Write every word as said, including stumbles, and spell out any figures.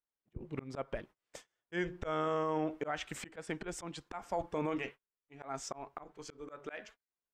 O Bruno Zapelli. Então, eu acho que fica essa impressão de estar tá faltando alguém em relação ao torcedor do Atlético.